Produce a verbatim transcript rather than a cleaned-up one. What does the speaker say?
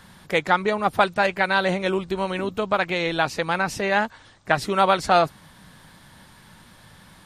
que cambia una falta de Canales en el último minuto para que la semana sea casi una balsa